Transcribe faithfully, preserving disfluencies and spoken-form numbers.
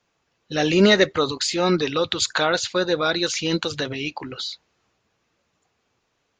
La línea de producción de Lotus Cars fue de varios cientos de vehículos.